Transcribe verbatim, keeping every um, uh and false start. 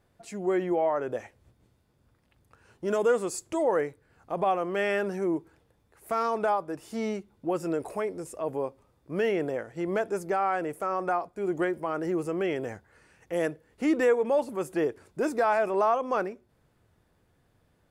you where you are today. You know, there's a story about a man who found out that he was an acquaintance of a millionaire. He met this guy and he found out through the grapevine that he was a millionaire. And he did what most of us did. This guy has a lot of money.